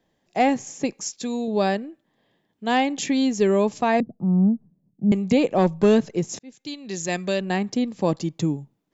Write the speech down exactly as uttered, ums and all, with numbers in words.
S six two one nine three zero five R and date of birth is fifteen December nineteen forty two